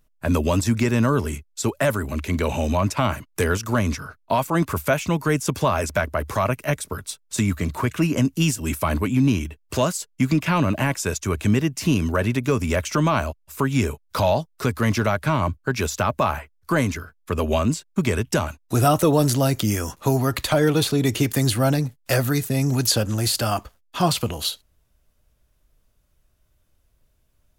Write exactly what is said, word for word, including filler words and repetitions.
And the ones who get in early so everyone can go home on time. There's Grainger, offering professional-grade supplies backed by product experts so you can quickly and easily find what you need. Plus, you can count on access to a committed team ready to go the extra mile for you. Call, click Grainger dot com, or just stop by. Grainger, for the ones who get it done. Without the ones like you, who work tirelessly to keep things running, everything would suddenly stop. Hospitals,